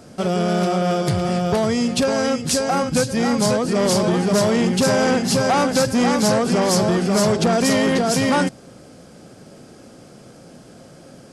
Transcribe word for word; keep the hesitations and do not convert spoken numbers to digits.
با این که عبدتیم آزادیم، با این که عبدتیم آزادیم، نوکری